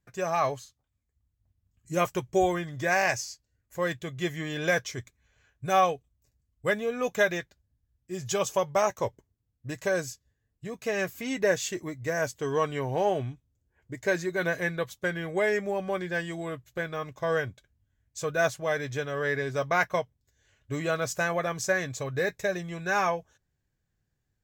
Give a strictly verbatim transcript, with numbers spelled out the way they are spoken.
at your house, you have to pour in gas for it to give you electric. Now, when you look at it, it's just for backup, because you can't feed that shit with gas to run your home, because you're going to end up spending way more money than you would spend on current. So that's why the generator is a backup. Do you understand what I'm saying? So they're telling you now,